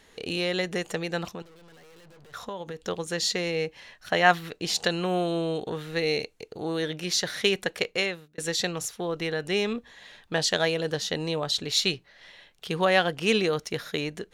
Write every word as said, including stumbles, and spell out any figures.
ילד, תמיד אנחנו מדברים על הילד הבכור, בתור זה שחייו השתנו, והוא הרגיש הכי את הכאב בזה שנוספו עוד ילדים, מאשר הילד השני או השלישי. כי הוא היה רגיל להיות יחיד,